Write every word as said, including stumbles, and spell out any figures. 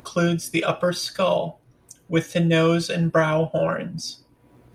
includes the upper skull, with the nose and brow horns.